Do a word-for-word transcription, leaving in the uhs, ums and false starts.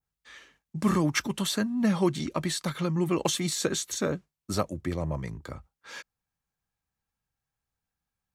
Broučku, to se nehodí, abys takhle mluvil o svý sestře, zaupila maminka.